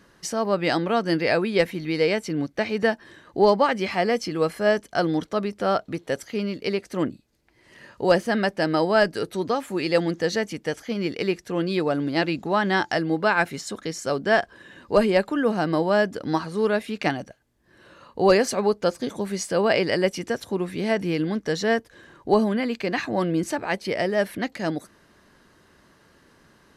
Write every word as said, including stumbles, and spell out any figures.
إصابة بأمراض رئوية في الولايات المتحدة وبعض حالات الوفاة المرتبطة بالتدخين الإلكتروني. وثمة مواد تضاف إلى منتجات التدخين الإلكتروني والماريجوانا المباعة في السوق السوداء، وهي كلها مواد محظورة في كندا. ويصعب التدقيق في السوائل التي تدخل في هذه المنتجات، وهنالك نحو من سبعة آلاف نكهة مختلفة